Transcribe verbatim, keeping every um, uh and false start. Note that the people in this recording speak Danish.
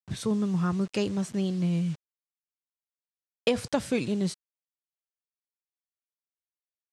episoden med Mohammed gav mig sådan en øh, efterfølgende